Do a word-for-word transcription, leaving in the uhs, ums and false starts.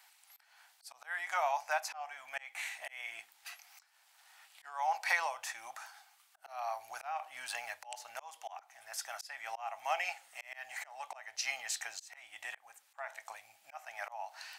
So there you go. That's how to make a your own payload tube uh, without using a balsa nose block, and that's going to save you a lot of money, and you're going to look like a genius because, hey, you did it with practically nothing at all.